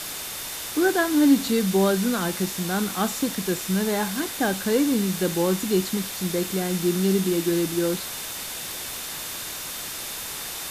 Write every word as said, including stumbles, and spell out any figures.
Buradan Haliç'i, Boğaz'ın arkasından Asya kıtasını veya hatta Karadeniz'de Boğaz'ı geçmek için bekleyen gemileri bile görebiliyoruz.